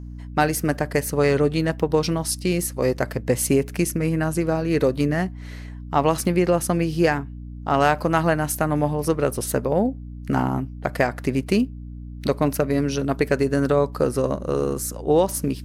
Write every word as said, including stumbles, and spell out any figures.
Mali sme také svoje rodinné pobožnosti, svoje také besiedky sme ich nazývali, rodinné, a vlastne viedla som ich ja. Ale ako náhle nás Stano mohol zobrať so sebou na také aktivity, dokonca viem, že napríklad jeden rok zo, z osem